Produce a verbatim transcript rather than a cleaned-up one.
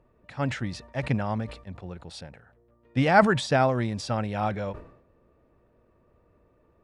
country's economic and political center. The average salary in Santiago